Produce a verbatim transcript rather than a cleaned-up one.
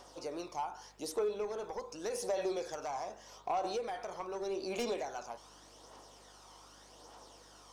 जमीन था जिसको इन लोगों ने बहुत लेस वैल्यू में खरीदा है और ये मैटर हम लोगों ने ईडी में डाला था।